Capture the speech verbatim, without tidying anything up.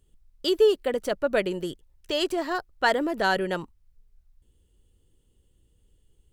ఇది ఇక్కడ చెప్పబడింది తేజః పరమ దారుణం.